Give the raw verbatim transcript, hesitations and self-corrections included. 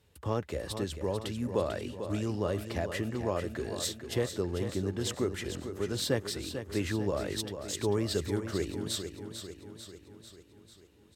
Podcast is brought to you by Real Life Captioned Eroticas. Check the link in the description for the sexy, visualized stories of your dreams.